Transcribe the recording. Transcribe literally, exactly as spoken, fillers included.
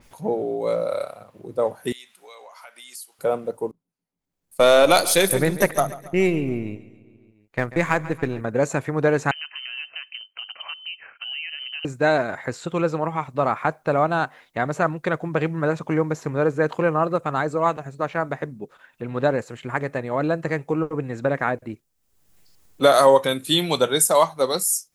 و- وتوحيد و- وحديث والكلام ده كله. فلا شايف طب ان انت انت كان في كان في حد في المدرسة، في مدرس عايز ده حصته لازم اروح احضرها، حتى لو انا يعني مثلا ممكن اكون بغيب من المدرسة كل يوم، بس المدرس ده يدخل النهارده فانا عايز اروح احضر حصته عشان بحبه، للمدرس مش لحاجة تانية، ولا انت كان كله بالنسبة لك عادي؟ لا، هو كان في مدرسة واحدة بس